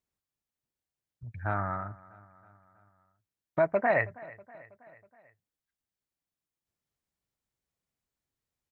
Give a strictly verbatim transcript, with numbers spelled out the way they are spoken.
हाँ, पर पता है,